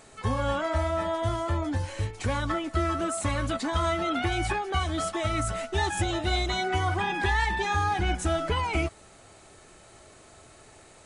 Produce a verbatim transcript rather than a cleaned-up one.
Whoa, traveling through the sands of time and beings from outer space. Yes, even in your